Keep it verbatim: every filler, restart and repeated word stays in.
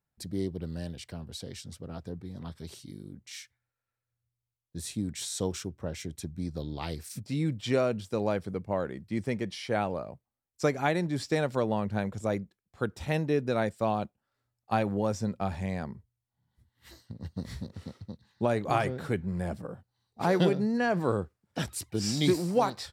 to be able to manage conversations without there being like a huge, this huge social pressure to be the life. Do you judge the life of the party? Do you think it's shallow? It's like, I didn't do stand-up for a long time because I pretended that I thought I wasn't a ham. Like, I could never. I would never. That's beneath. What?